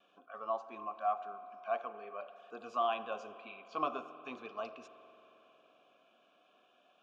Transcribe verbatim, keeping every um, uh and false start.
everything else being looked after impeccably, but the design does impede. Some of the things we'd like to see